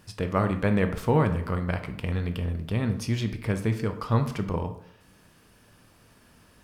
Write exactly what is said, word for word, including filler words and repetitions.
they've already been there before and they're going back again and again and again, it's usually because they feel comfortable